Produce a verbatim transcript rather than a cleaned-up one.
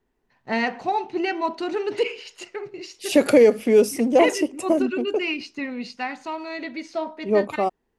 Ee, komple motorunu değiştirmişler. Şaka yapıyorsun Evet, gerçekten mi? motorunu değiştirmişler. Sonra öyle bir sohbet Yok eder.